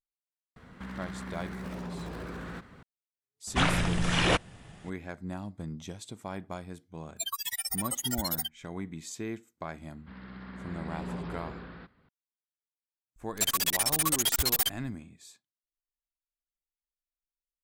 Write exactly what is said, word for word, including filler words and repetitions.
Christ died for us. Since this, we have now been justified by his blood. Much more shall we be saved by him from the wrath of God. For if while we were still enemies,